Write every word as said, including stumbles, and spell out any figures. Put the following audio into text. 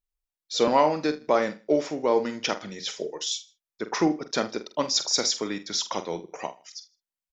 Surrounded by an overwhelming Japanese force, the crew attempted unsuccessfully to scuttle the craft.